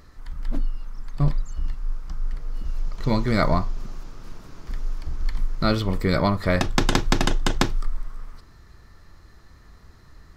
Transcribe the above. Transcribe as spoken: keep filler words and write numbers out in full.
Oh. Come on, give me that one. No, I just want to give me that one, okay.